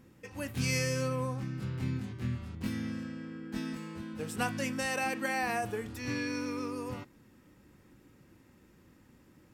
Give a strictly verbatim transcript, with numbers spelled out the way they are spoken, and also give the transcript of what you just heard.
With you, there's nothing that I'd rather do.